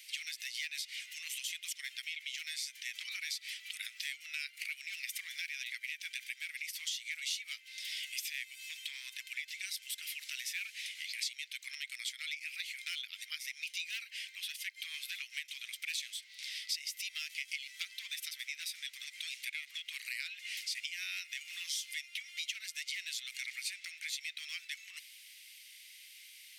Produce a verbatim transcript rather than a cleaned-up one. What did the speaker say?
millones de yenes, unos doscientos cuarenta mil millones de dólares, durante una reunión extraordinaria del gabinete del primer ministro Shigeru Ishiba. Este conjunto de políticas busca fortalecer el crecimiento económico nacional y regional, además de mitigar los efectos del aumento de los precios. Se estima que el impacto de estas medidas en el Producto Interior Bruto real sería de unos veintiún billones de yenes, lo que representa un crecimiento anual de uno